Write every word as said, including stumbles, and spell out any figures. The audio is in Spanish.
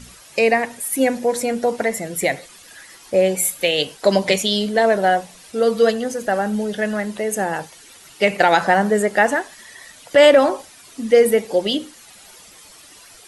era cien por ciento presencial. Este, como que sí, la verdad, los dueños estaban muy renuentes a que trabajaran desde casa, pero desde COVID